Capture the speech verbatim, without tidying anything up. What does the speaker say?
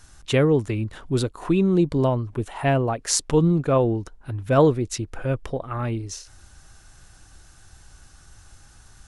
Geraldine was a queenly blonde with hair like spun gold and velvety purple eyes.